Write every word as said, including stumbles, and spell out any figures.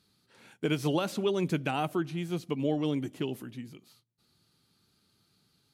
that is less willing to die for Jesus, but more willing to kill for Jesus.